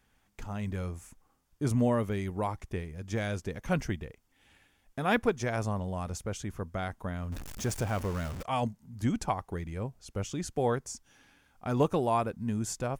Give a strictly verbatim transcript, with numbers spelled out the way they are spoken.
kind of is more of a rock day, a jazz day, a country day. And I put jazz on a lot, especially for background, just to have around. I'll do talk radio, especially sports. I look a lot at news stuff,